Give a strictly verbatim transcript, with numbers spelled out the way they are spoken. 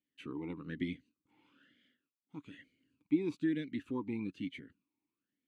or whatever it may be. Okay. Be the student before being the teacher.